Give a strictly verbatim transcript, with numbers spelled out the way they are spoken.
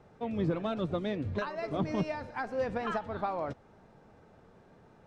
Son mis hermanos también. Alex Díaz, a su defensa, por favor.